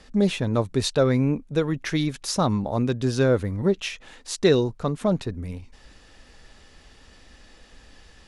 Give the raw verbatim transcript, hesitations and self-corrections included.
mission of bestowing the retrieved sum on the deserving rich still confronted me.